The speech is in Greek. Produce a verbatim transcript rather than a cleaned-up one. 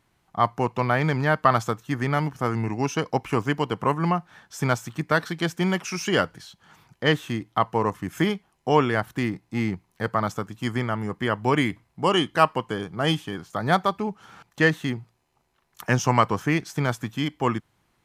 από το να είναι μια επαναστατική δύναμη που θα δημιουργούσε οποιοδήποτε πρόβλημα στην αστική τάξη και στην εξουσία της. Έχει απορροφηθεί όλη αυτή η επαναστατική δύναμη, η οποία μπορεί, μπορεί κάποτε να είχε στα νιάτα του και έχει ενσωματωθεί στην αστική πολιτική.